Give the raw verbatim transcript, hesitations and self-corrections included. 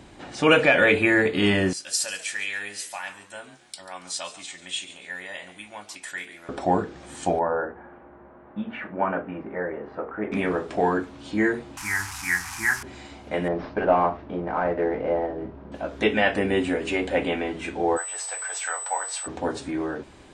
So what I've got right here is a set of trade areas, five of them, around the southeastern Michigan area, and we want to create a report for each one of these areas. So create me a report here, here, here, here, and then spit it off in either a, a bitmap image or a JPEG image or just a Crista Reports, reports viewer.